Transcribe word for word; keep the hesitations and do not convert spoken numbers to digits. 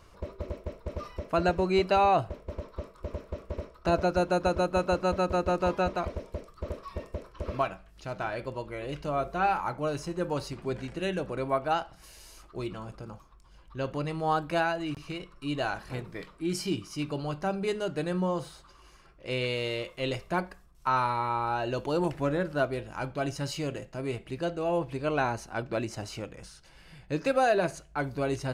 Falta poquito. Ta ta ta ta ta ta ta ta ta ta ta ta ta ta. Bueno, ya está, es como que esto está. Acuérdense, por cincuenta y tres lo ponemos acá. Uy, no, esto no. Lo ponemos acá, dije. Y la gente. Y sí, sí, como están viendo, tenemos eh, el stack. A, lo podemos poner también. Actualizaciones, también explicando. Vamos a explicar las actualizaciones. El tema de las actualizaciones.